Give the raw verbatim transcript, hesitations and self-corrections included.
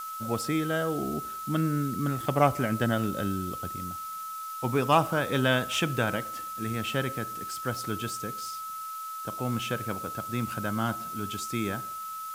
وسيلة ومن من الخبرات اللي عندنا القديمة، وبإضافة إلى شيب دايركت اللي هي شركة إكسبرس لوجيستكس. تقوم الشركة بتقديم خدمات لوجستية